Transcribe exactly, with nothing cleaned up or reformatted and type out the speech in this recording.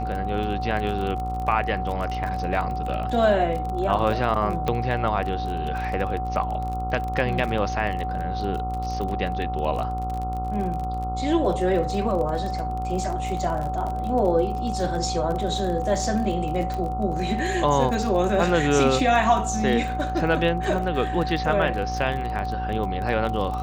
可能就是经常就是八点钟了天还是亮着的。对，然后像冬天的话就是黑的会早，但更应该没有三点，可能是四五点最多了。嗯，其实我觉得有机会我还是想挺想去加拿大的，因为我一直很喜欢就是在森林里面徒步，哦、这个是我的兴趣爱好之一。他那边他那个落基山脉的山还是很有名，他有那种